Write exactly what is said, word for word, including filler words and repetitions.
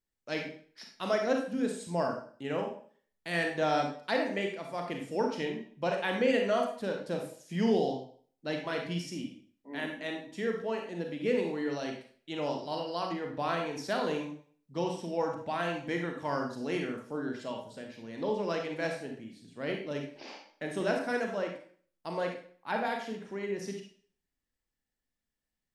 Like, I'm like, let's do this smart, you know? And um, I didn't make a fucking fortune, but I made enough to, to fuel, like, my P C. Mm. And and to your point in the beginning where you're like, you know, a lot, a lot of your buying and selling goes towards buying bigger cards later for yourself, essentially. And those are, like, investment pieces, right? Like, and so that's kind of like, I'm like, I've actually created a situation